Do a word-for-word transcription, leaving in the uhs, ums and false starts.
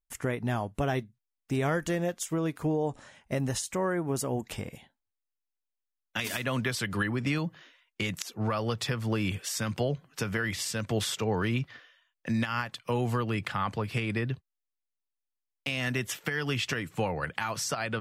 right now, but I the art in it's really cool, and the story was okay. I, I don't disagree with you. It's relatively simple. It's a very simple story, not overly complicated. And it's fairly straightforward outside of